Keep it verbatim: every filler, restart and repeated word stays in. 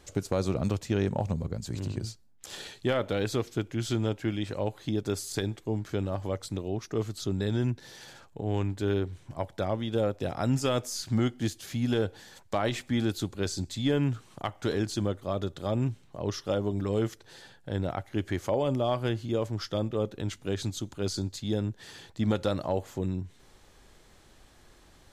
beispielsweise oder andere Tiere eben auch nochmal ganz wichtig mhm. ist. Ja, da ist auf der Düsse natürlich auch hier das Zentrum für nachwachsende Rohstoffe zu nennen. Und äh, auch da wieder der Ansatz, möglichst viele Beispiele zu präsentieren. Aktuell sind wir gerade dran, Ausschreibung läuft, eine Agri-P V-Anlage hier auf dem Standort entsprechend zu präsentieren, die man dann auch von